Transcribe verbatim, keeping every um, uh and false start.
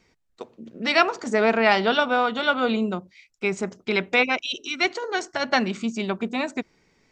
Digamos que se ve real, yo lo veo, yo lo veo lindo, que se, que le pega, y, y de hecho no está tan difícil, lo que tienes que